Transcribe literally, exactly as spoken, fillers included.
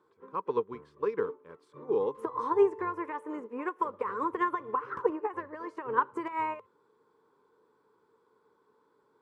A couple of weeks later at school... So all these girls are dressed in these beautiful gowns, and I was like, wow, you guys are really showing up today.